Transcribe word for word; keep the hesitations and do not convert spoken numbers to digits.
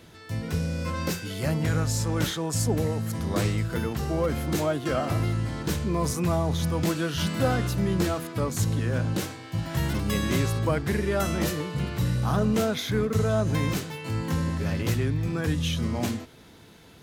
Я не расслышал слов твоих, любовь моя, но знал, что будешь ждать меня в тоске. Не лист багряный, а наши раны горели на речном